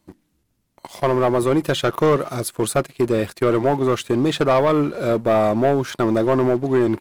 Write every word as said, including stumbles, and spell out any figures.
خانم رمضانی تشکر از فرصتی که در اختیار ما گذاشتین. میشه اول با ما و شنوندگان ما بگوین